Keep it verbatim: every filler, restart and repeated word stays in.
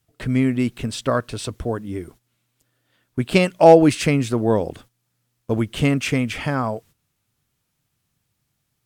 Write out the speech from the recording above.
community can start to support you. We can't always change the world, but we can change how